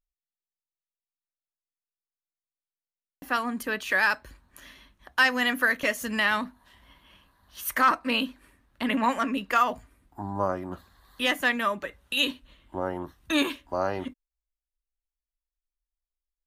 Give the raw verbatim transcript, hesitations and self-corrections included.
I fell into a trap. I went in for a kiss and now he's got me and he won't let me go. Mine. Yes, I know, but... Mine. Mine.